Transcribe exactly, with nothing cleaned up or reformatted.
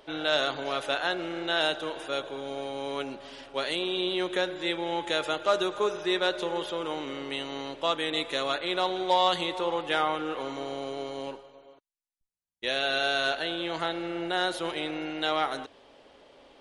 الله فأنى تؤفكون وإن يكذبوك فقد كذبت رسل من قبلك وإلى الله ترجع الأمور يا أيها الناس إن وعد